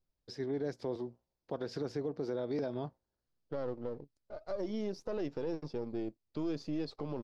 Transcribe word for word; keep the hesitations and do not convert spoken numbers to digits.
recibir estos, por decirlo así, golpes de la vida, ¿no? Claro, claro. A- Ahí está la diferencia, donde tú decides cómo